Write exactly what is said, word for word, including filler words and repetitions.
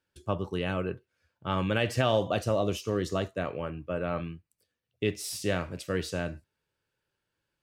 publicly outed. Um, and I tell I tell other stories like that one, but um, it's yeah, it's very sad.